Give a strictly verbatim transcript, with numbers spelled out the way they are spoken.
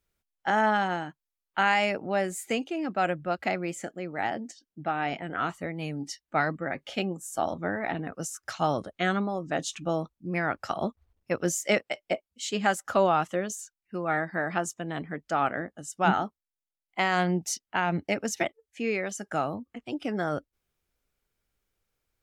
Uh, I was thinking about a book I recently read by an author named Barbara Kingsolver, and it was called Animal Vegetable Miracle. It was, it, it, she has co-authors who are her husband and her daughter as well. Mm-hmm. And um, it was written a few years ago, I think in the